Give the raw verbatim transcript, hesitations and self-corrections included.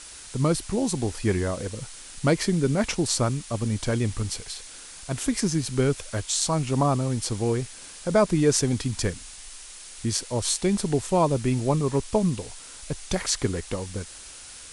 The most plausible theory, however, makes him the natural son of an Italian princess, and fixes his birth at San Germano in Savoy about the year seventeen ten. His ostensible father being one Rotondo, a tax collector of that